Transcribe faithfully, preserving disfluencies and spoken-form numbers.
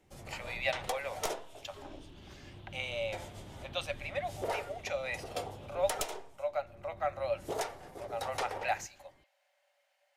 Yo vivía en un pueblo con muchos juegos. Eh, entonces, primero cubrí mucho de esto. Rock, rock and, rock and roll. Rock and roll más clásico.